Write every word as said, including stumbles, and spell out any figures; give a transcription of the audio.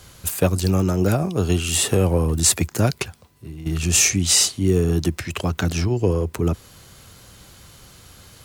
Ferdinand Nanga, régisseur euh, du spectacle. Et je suis ici euh, depuis trois quatre jours euh, pour la